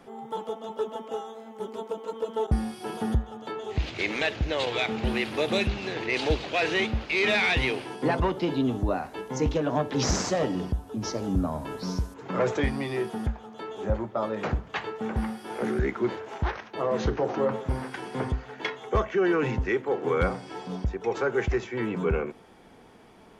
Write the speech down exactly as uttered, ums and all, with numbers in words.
Et maintenant, on va retrouver Bobonne, les mots croisés et la radio. La beauté d'une voix, c'est qu'elle remplit seule une scène immense. Restez une minute, je vais vous parler. Je vous écoute. Alors, c'est pourquoi ? Par curiosité, pour voir. C'est pour ça que je t'ai suivi, bonhomme.